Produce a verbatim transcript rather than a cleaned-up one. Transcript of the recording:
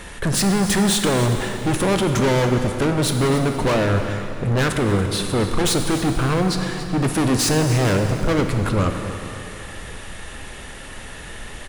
Conceiving too strong, he fought a draw with the famous Billy McGuire, and afterwards, for a purse of fifty pounds, he defeated Sam Hare of the Pelican Club.